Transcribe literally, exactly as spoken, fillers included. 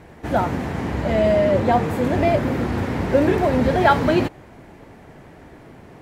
yaptığını ve ömrü boyunca da yapmayı